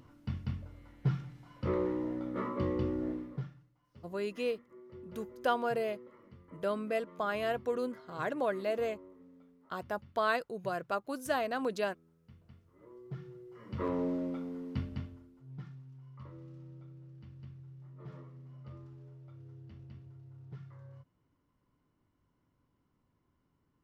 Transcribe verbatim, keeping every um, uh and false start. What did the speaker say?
आवय गे, दुखता मरे. डंबेल पांयार पडून हाड मोडलें रे. आतां पांय उबारपाकूच जायना म्हज्यान.